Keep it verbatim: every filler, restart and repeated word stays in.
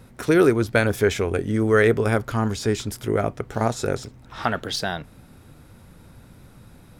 clearly was beneficial, that you were able to have conversations throughout the process. one hundred percent.